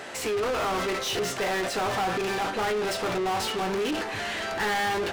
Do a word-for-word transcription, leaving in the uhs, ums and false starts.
seal uh, which is there itself. I've been applying this for the last one week and